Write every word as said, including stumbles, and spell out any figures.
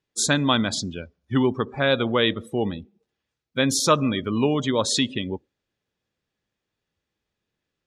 Send my messenger, who will prepare the way before me. Then suddenly the Lord you are seeking will